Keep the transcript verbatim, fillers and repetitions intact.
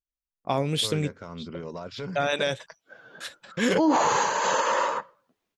Almıştım Öyle gitmiştim. kandırıyorlar. Aynen. Uf.